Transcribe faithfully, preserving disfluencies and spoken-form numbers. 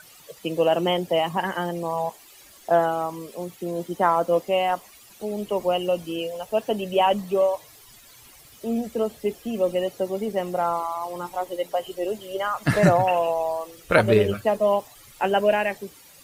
singolarmente hanno um, un significato, che è appunto quello di una sorta di viaggio introspettivo, che detto così sembra una frase del Baci Perugina, però abbiamo iniziato a lavorare a questo